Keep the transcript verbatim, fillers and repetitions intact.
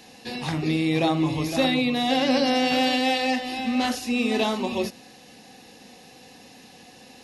امیرم حسینه مسیرم حسین